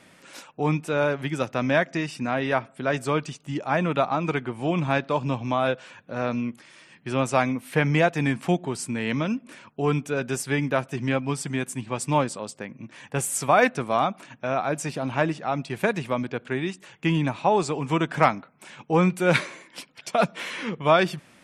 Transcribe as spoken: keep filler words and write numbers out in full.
Und äh, wie gesagt, da merkte ich, naja, vielleicht sollte ich die ein oder andere Gewohnheit doch nochmal, ähm, wie soll man sagen, vermehrt in den Fokus nehmen. Und äh, deswegen dachte ich mir, muss ich mir jetzt nicht was Neues ausdenken. Das Zweite war, äh, als ich an Heiligabend hier fertig war mit der Predigt, ging ich nach Hause und wurde krank. Und äh, dann war ich